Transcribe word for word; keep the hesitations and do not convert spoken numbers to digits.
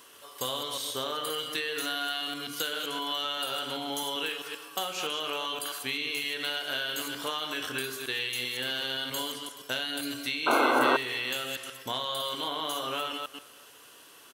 فسرت الأمثال ونورك أشرق فينا أنخان خريستيانوس أنت هي منارة